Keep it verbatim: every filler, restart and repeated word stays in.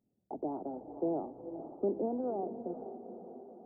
about ourselves. When interaction